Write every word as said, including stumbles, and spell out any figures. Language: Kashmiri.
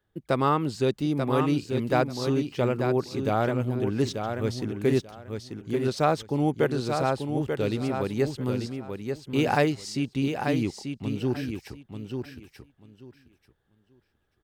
تمام ذٲتی مٲلی اِمداد سۭتۍ چَلن وول ادارن ہُنٛد لسٹ حٲصِل کٔرِتھ یِم زٕساس کنُۄہُ پیٹھ زٕساس وُہ تعلیٖمی ورۍ یَس مَنٛز A I C T E یُک منظوٗر شُدٕ چھُ۔